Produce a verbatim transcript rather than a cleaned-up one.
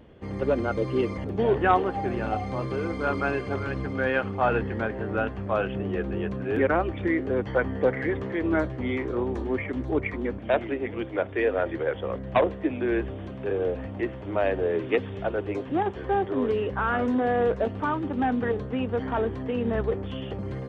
Bu yanlış bir yanaşmadır və mən hesabım ki, müəyyən xarici mərkəzlərin sifarişini yerinə getirir. Иранцы так торжественно и, в общем, очень... Herzliche Grüße nach Teheran, lieber Herr Scholz. Ausgelöst äh, ist meine jetzt allerdings... Yes, certainly. I'm a, a founder member of Viva Palestina, which